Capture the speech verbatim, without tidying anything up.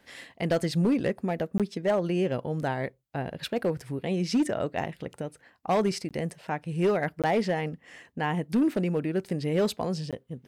En dat is moeilijk, maar dat moet je wel leren om daar uh, gesprek over te voeren. En je ziet ook eigenlijk dat al die studenten vaak heel erg blij zijn na het doen van die module. Dat vinden ze heel spannend. Ze